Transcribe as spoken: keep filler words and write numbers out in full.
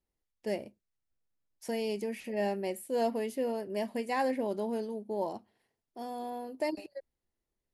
对，所以就是每次回去没回家的时候，我都会路过。嗯，但是